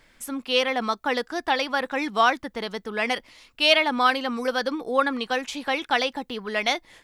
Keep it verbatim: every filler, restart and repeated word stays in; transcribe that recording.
கேரள மக்களுக்கு தலைவர்கள் வாழ்த்து தெரிவித்துள்ளனர். கேரள மாநிலம் முழுவதும் ஓணம் நிகழ்ச்சிகள் களை கட்டியுள்ளன.